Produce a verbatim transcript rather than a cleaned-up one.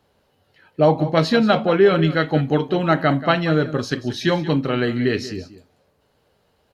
La ocupación napoleónica comportó una campaña de persecución contra la Iglesia.